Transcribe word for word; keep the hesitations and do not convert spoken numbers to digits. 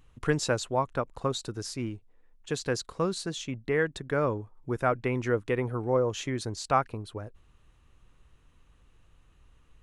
Princess walked up close to the sea, just as close as she dared to go without danger of getting her royal shoes and stockings wet.